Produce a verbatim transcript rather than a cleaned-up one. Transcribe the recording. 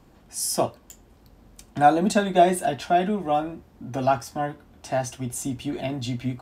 So now let me tell you guys, I try to run the Luxmark test with C P U and G P U